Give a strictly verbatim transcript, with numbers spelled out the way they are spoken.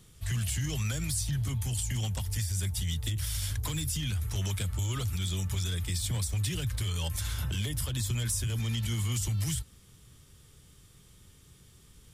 Culture, même s'il peut poursuivre en partie ses activités. Qu'en est-il pour Bocapol? Nous avons posé la question à son directeur. Les traditionnelles cérémonies de vœux sont bousculées.